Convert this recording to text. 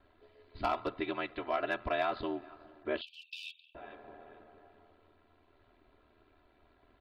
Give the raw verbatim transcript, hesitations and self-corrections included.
സാമ്പത്തികമായിട്ട് വളരെ പ്രയാസവും വിഷ